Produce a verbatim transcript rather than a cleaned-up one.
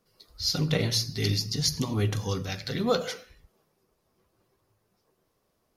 Sometimes there is just no way to hold back the river.